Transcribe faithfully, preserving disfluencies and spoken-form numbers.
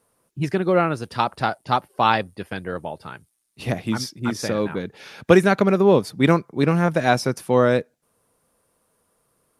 he's going to go down as a top top top five defender of all time. Yeah, he's I'm, he's I'm so good, but he's not coming to the Wolves. We don't we don't have the assets for it.